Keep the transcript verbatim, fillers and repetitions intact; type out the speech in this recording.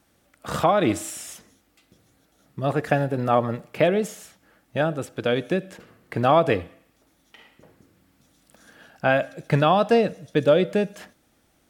Charis. Manche kennen den Namen Charis. Ja, das bedeutet Gnade. Äh, Gnade bedeutet